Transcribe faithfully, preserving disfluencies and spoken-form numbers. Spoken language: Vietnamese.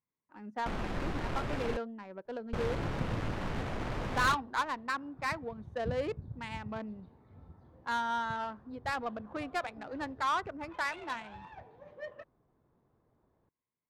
Đằng sau mình biết nó có cái dây lưng này và cái lưng ở dưới. Xong, đó là năm cái quần slip mà mình à, gì ta mà mình khuyên các bạn nữ nên có trong tháng tám này.